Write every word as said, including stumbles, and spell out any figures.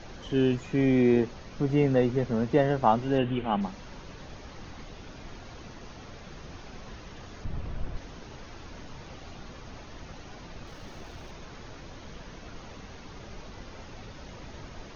是去附近的一些可能健身房之类的地方吗？